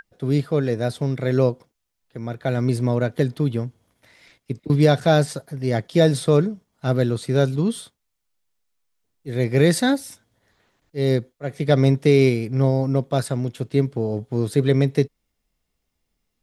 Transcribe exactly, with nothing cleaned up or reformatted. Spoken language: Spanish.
A tu hijo le das un reloj que marca la misma hora que el tuyo y tú viajas de aquí al sol a velocidad luz y regresas, eh, prácticamente no, no pasa mucho tiempo, o posiblemente